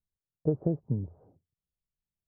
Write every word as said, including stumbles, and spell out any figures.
Persistence.